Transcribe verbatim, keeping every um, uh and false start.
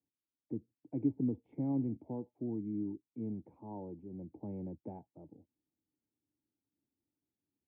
the I guess the most challenging part for you in college and then playing at that level?